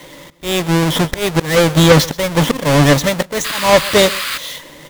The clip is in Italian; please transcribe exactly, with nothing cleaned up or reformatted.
Pegu su Pegula e di Strengo su Rogers, mentre questa notte